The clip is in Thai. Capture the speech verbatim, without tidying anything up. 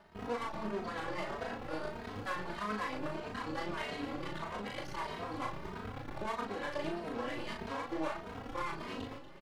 พวกเราดูมาแล้วแหละแบบเอองานเท่าไหนมันทำได้ไหมเนี่ยเขาก็ไม่ได้ใส่ให้มันหรอกเพราะว่าคนอื่นอาจจะยุ่งอยู่อะไรเงี้ยเขากลัวว่าไง